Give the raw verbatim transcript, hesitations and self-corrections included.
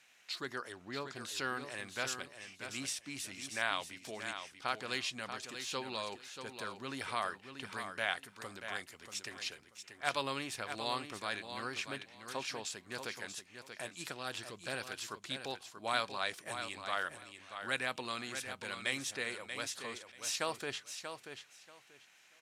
trigger a real trigger concern a real and investment in these species now before the population numbers get so low that they're really hard to bring back from the brink of extinction. Abalones have long provided nourishment, cultural significance, and ecological benefits for people, wildlife, and the environment. Red abalones have been a mainstay of West Coast shellfish